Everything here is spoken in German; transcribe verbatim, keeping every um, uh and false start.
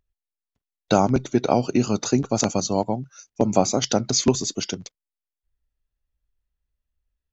Damit wird auch ihre Trinkwasserversorgung vom Wasserstand des Flusses bestimmt.